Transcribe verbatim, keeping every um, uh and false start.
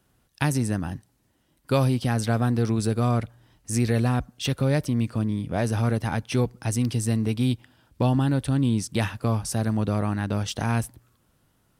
عزیز من، گاهی که از روند روزگار زیر لب شکایتی می‌کنی و اظهار تعجب از اینکه زندگی با من و تو نیز گهگاه سر مدارا نداشته است،